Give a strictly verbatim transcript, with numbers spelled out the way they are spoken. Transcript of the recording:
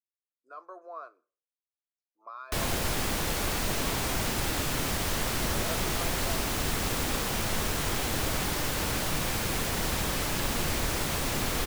Number one, my...